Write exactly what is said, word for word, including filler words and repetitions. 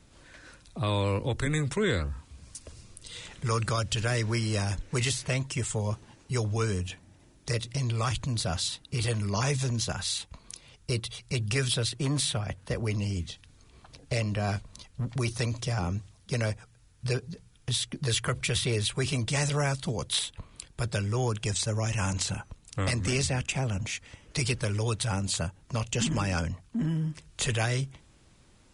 our opening prayer. Lord God, today we uh, we just thank you for your word that enlightens us, it enlivens us, it it gives us insight that we need. And uh, we think, um, you know, the, the scripture says we can gather our thoughts, but the Lord gives the right answer. Oh, and man. There's our challenge, to get the Lord's answer, not just my own. Mm. Today,